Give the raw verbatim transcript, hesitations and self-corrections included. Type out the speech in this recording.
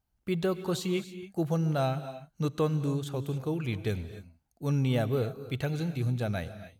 पिदक्कोझी कुभुन्ना नुटन्डु सावथुनखौ लिरदों, उननियाबो बिथांजों दिहुनजानाय।